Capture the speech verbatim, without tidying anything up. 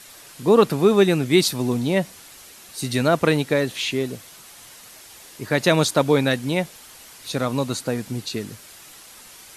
Город вывален весь в луне, седина проникает в щели. И хотя мы с тобой на дне, все равно достают метели.